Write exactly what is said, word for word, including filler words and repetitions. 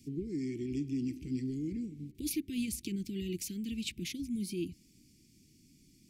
О другой религии никто не говорил. После поездки Анатолий Александрович пошел в музей.